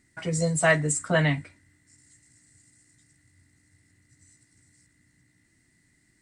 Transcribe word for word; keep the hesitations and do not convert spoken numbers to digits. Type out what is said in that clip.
doctors inside this clinic.